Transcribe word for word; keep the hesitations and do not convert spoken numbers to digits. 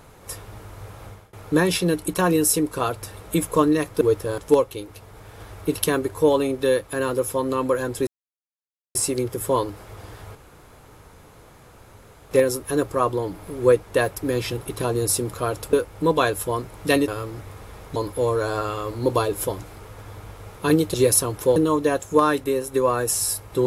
Mentioned Italian SIM card, if connected with uh, working, it can be calling the another phone number and receiving the phone. There isn't any problem with that mentioned Italian SIM card. The mobile phone, then um, or uh, mobile phone. I need a G S M phone. I know that why this device do